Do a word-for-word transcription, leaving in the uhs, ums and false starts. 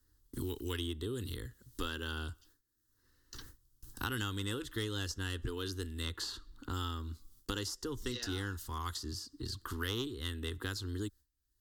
what are you doing here? But uh, I don't know. I mean, they looked great last night, but it was the Knicks. Um, but I still think yeah. De'Aaron Fox is, is great, and they've got some really